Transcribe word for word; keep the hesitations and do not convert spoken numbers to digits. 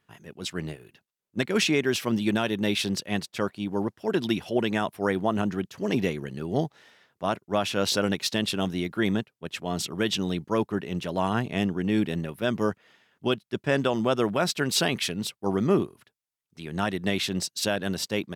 it was renewed. Negotiators from the United Nations and Turkey were reportedly holding out for a one hundred twenty day renewal, but Russia said an extension of the agreement, which was originally brokered in July and renewed in November, would depend on whether Western sanctions were removed. The United Nations said in a statement